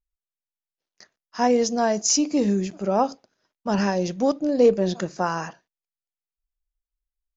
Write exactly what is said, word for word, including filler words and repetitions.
Hy is nei it sikehús brocht mar hy is bûten libbensgefaar.